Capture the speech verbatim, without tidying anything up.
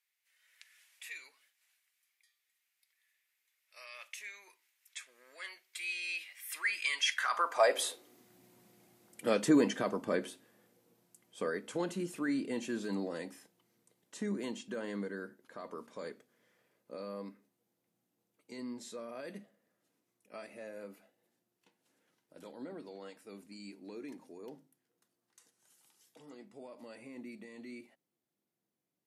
two, uh, two twenty-three inch copper pipes, uh, two inch copper pipes, sorry, twenty-three inches in length, two inch diameter copper pipe. Um, inside, I have, I don't remember the length of the loading coil. Let me pull out my handy dandy